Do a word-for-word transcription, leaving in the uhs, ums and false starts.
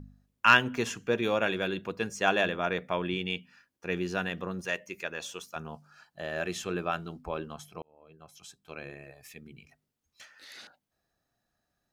anche superiore a livello di potenziale alle varie Paolini, Trevisan e Bronzetti, che adesso stanno eh, risollevando un po' il nostro, il nostro settore femminile.